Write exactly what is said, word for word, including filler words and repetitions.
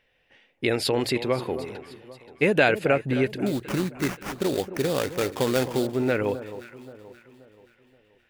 I en sån situation är därför att bli ett okritiskt språkrör för konventioner och